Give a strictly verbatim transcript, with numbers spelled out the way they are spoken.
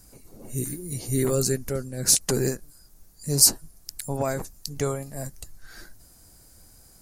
He, he was interred next to his wife during at